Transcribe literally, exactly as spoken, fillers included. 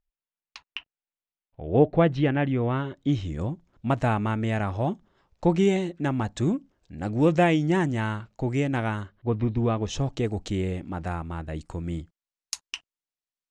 Gũkwanjia na riũa ihiũ mathaa ma mĩaraho kũgĩe na matu, naguo thaa inyanya kũgĩe na gũthuthua gũcoke gũkĩe mathaa ma thaa ikũmi.